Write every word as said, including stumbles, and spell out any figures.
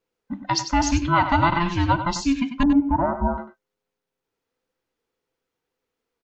Està situat a la regió del Pacífic temporal.